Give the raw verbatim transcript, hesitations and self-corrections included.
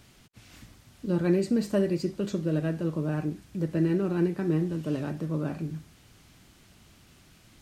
L'organisme està dirigit pel subdelegat del Govern, depenent orgànicament del delegat de Govern.